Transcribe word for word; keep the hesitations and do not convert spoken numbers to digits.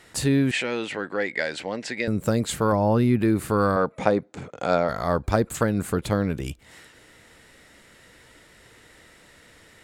Two shows were great, guys. Once again, thanks for all you do for our pipe, uh, our pipe friend fraternity.